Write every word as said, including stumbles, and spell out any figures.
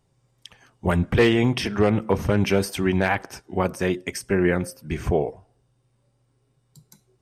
When playing, children often just reenact what they experienced before.